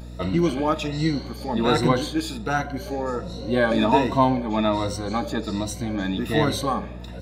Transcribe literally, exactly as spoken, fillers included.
Um, he was watching you perform. He was watch- this is back before. Yeah, in Hong Kong when I was uh, not yet a Muslim, and he before came. Islam.